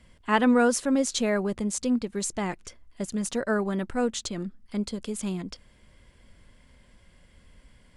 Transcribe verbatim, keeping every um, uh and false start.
Adam rose from his chair with instinctive respect as Mister Irwin approached him and took his hand.